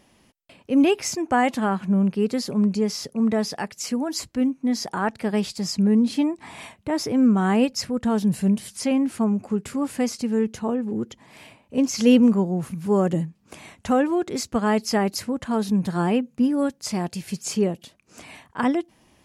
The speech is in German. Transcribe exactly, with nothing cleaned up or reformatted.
Im nächsten Beitrag nun geht es um das, um das Aktionsbündnis Artgerechtes München, das im Mai zweitausendfünfzehn vom Kulturfestival Tollwood ins Leben gerufen wurde. Tollwood ist bereits seit zweitausenddrei biozertifiziert. Alle